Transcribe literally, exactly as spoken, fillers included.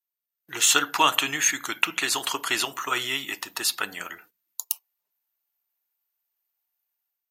Le seul point tenu fut que toutes les entreprises employées étaient espagnoles.